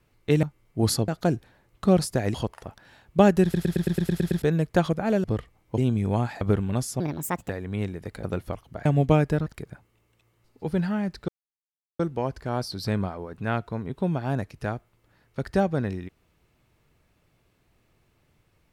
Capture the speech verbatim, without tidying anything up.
إلى وصل أقل كورس تعليم خطة. بادر في أنك تأخذ على البر وقيمي واحد بر منصة من المنصات التعليمية اللي ذكر هذا الفرق بعد مبادرة كذا. وفي نهاية كل بودكاست وزي ما عودناكم يكون معانا كتاب، فكتابنا اللي